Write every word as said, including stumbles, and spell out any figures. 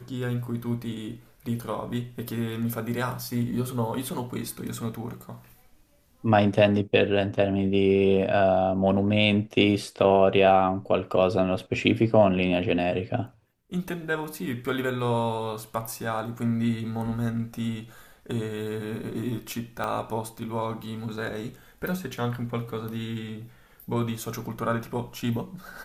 in cui tu ti ritrovi e che mi fa dire, ah sì, io sono, io sono questo, io sono turco. Ma intendi per in termini di eh, monumenti, storia, un qualcosa nello specifico o in linea generica? Intendevo sì, più a livello spaziale, quindi monumenti, e- e città, posti, luoghi, musei, però se c'è anche un qualcosa di, boh, di socioculturale tipo cibo.